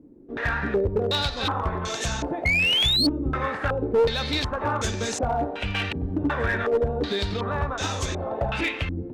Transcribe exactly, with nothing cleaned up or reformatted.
La fiesta acaba de empezar. Bueno, sin problema.